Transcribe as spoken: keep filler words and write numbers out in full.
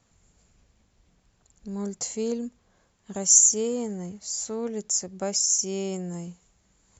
мультфильм рассеянный с улицы бассейной